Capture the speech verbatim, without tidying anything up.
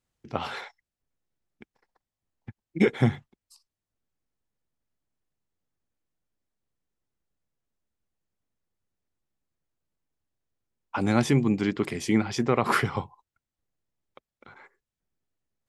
나. 가능하신 분들이 또 계시긴 하시더라고요.